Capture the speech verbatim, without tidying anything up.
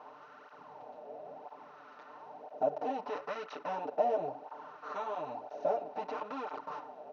Откройте эйч энд эм Home, Санкт-Петербург.